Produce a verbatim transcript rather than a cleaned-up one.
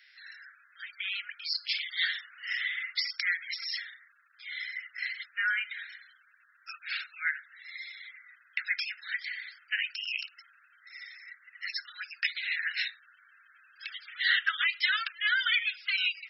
My name is Jenna Stannis. nine oh four twenty-one ninety-eight. That's all you can have. No, I don't know anything.